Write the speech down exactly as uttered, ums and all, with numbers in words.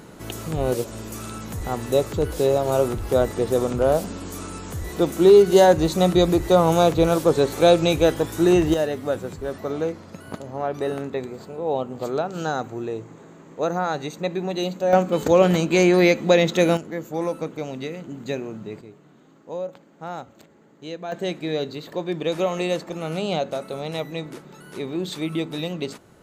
और आप देख सकते हैं हमारा गुप्त चाट कैसे बन रहा है। तो प्लीज़ यार जिसने भी अभी तो हमारे चैनल को सब्सक्राइब नहीं किया तो प्लीज़ यार एक बार सब्सक्राइब कर ले और हमारे बेल नोटिफिकेशन को ऑन करना ना भूले। और हाँ, जिसने भी मुझे इंस्टाग्राम पे फॉलो नहीं किया वो एक बार इंस्टाग्राम पे फॉलो करके मुझे ज़रूर देखे। और हाँ, ये बात है कि जिसको भी बैकग्राउंड इरेज करना नहीं आता तो मैंने अपनी उस वीडियो की लिंक